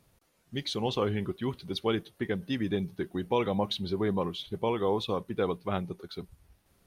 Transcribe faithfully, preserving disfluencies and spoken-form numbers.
Miks on osaühingut juhtides valitud pigem dividendide kui palga maksmise võimalus ja palgaosa pidevalt vähendatakse?